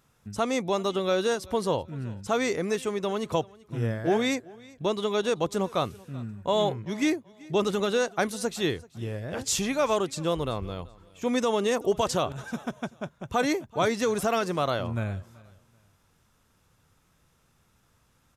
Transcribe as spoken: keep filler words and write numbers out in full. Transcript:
음. 삼 위 무한도전가요제 스폰서, 음. 사 위 엠넷 쇼미더머니 겁, 예. 오 위 무한도전가요제 멋진 헛간, 음. 어 음. 육 위 무한도전가요제 I'm so sexy. 예. 야, 칠 위가 바로 진정한 노래 나왔나요? 쇼미더머니의 오빠차. 팔 위 와이지 우리 사랑하지 말아요. 네.